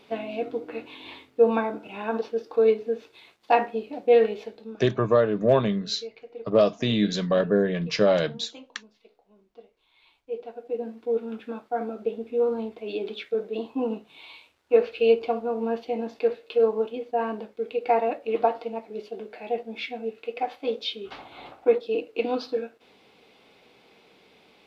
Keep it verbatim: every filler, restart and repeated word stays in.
da época, do Mar Bravo, essas coisas, sabe, a beleza do mar. They provided warnings about thieves and barbarian tribes. Não tem como ser contra. Ele tava pegando por um de uma forma bem violenta e ele, tipo, bem ruim. Eu fiquei, tem algumas cenas que eu fiquei horrorizada, porque, cara, ele bateu na cabeça do cara no chão e eu fiquei cacete, porque ele mostrou